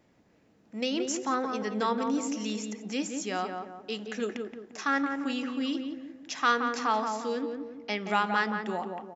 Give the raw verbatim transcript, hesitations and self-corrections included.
Names found in the nominees' list this year include Tan Hwee Hwee, Cham Tao Soon, and Raman Daud.